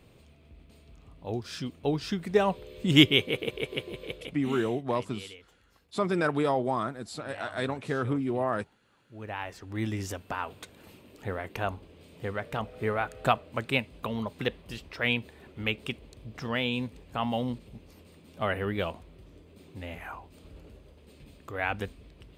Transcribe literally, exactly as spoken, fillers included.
Oh, shoot. Oh, shoot. Get down. Yeah. To be real, wealth is something that we all want. It's yeah, I, I don't care who you are. What I really is about. Here I come. Here I come. Here I come again. Gonna flip this train. Make it drain. Come on. All right, here we go. Now, grab the